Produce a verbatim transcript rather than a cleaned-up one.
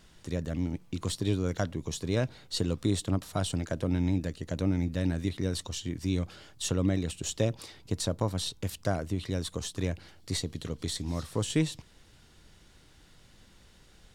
είκοσι τρεις του είκοσι τρία, σε υλοποίηση των αποφάσεων εκατόν ενενήντα και εκατόν ενενήντα ένα δύο χιλιάδες είκοσι δύο της Ολομέλειας του ΣΤΕ και της απόφασης επτά δύο χιλιάδες είκοσι τρία της Επιτροπής Συμμόρφωσης.